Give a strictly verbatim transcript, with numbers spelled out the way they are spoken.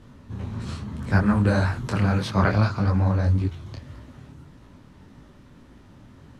karena udah terlalu sore lah kalau mau lanjut.